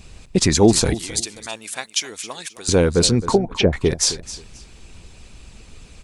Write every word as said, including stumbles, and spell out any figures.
It is also used in the manufacture of life preservers and cork jackets.